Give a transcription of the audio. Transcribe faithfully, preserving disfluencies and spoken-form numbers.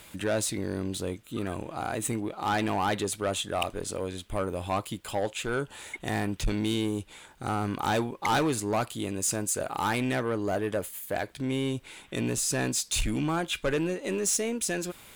dressing rooms, like, you know, I think we, I know I just brushed it off as always as part of the hockey culture. And to me, um, I, I was lucky in the sense that I never let it affect me in the sense too much, but in the in the same sense,